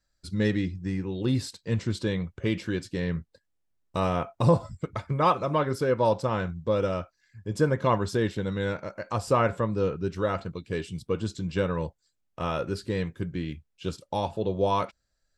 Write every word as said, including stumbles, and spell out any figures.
maybe the least interesting Patriots game. Uh, oh, not I'm not gonna say of all time, but uh, it's in the conversation. I mean, aside from the the draft implications, but just in general, uh, this game could be just awful to watch.